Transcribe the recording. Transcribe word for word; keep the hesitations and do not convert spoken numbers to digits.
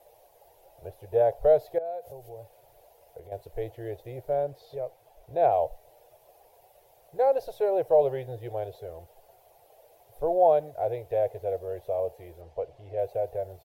Mister Dak Prescott. Oh boy. Against the Patriots defense. Yep. Now, not necessarily for all the reasons you might assume. For one, I think Dak has had a very solid season, but he has had tendencies